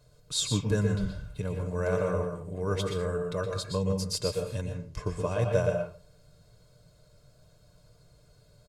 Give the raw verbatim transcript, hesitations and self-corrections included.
swoop in, you know, when we're at our worst or our darkest moments and stuff, and provide that